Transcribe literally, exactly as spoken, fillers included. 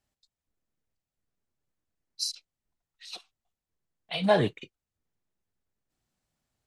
哎，那你